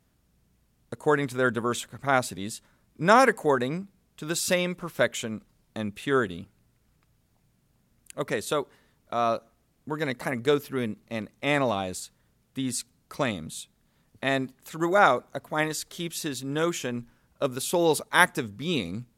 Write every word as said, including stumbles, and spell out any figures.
according to their diverse capacities, not according to the same perfection and purity. Okay, so uh, we're going to kind of go through and, and analyze these claims. And throughout, Aquinas keeps his notion of the soul's active being